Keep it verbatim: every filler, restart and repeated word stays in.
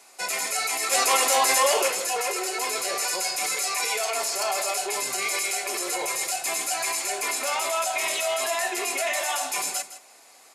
Y abrazada conmigo, me gustaba que yo le dijera